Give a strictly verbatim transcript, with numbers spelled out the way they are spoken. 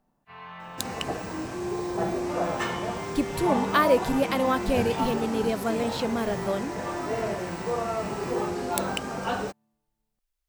Kiptum arekirie ari wa keri ihenya rĩa Valencia Marathon